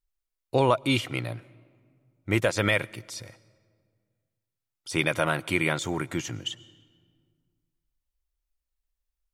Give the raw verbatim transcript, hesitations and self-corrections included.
Olla ihminen. Mitä se merkitsee? Siinä tämän kirjan suuri kysymys.